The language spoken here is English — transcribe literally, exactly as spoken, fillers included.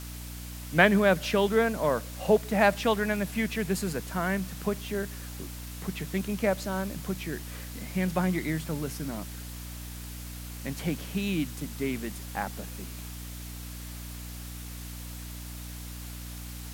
Men who have children or hope to have children in the future, this is a time to put your put your thinking caps on and put your hands behind your ears to listen up and take heed to David's apathy.